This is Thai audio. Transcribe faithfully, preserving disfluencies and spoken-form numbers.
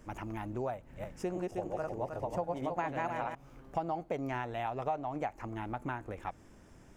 มาทำงานด้วยซึ่งซึ่งผมว่าผมโชคดีมากๆนะครับพอน้องเป็นงานแล้วแล้วก็น้องอยากทำงานมากๆเลยครับ